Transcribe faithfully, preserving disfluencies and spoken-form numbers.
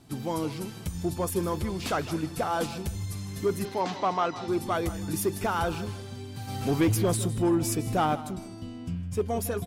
Souvent jour pour penser dans vie ou chaque jour les cajou. Yo dit femme pas mal pour réparer les c'est cajou. Mauvaise expérience sous pôle c'est tatou. C'est pas un seul